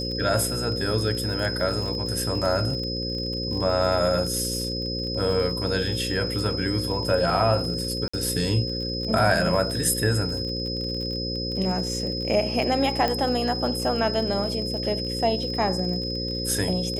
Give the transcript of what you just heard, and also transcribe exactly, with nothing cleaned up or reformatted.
Graças a Deus aqui na minha casa não aconteceu nada, mas uh, quando a gente ia pros abrigos voluntariados, essas coisas assim, ah, era uma tristeza, né? Nossa, é, na minha casa também não aconteceu nada não, a gente só teve que sair de casa, né? Sim. A gente